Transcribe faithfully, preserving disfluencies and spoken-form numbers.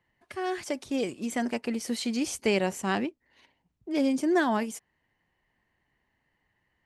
Carta aqui, e sendo que é aquele sushi de esteira, sabe? E a gente, não,